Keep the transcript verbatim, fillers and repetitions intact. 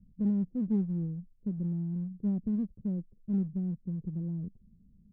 "Then I forgive you," said the man, dropping his cloak and advancing to the light.